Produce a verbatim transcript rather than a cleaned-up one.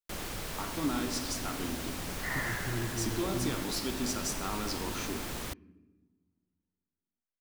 Ako nájsť stabilitu? Situácia vo svete sa stále zhoršuje.